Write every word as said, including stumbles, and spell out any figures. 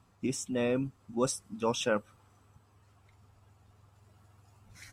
His name was Joseph.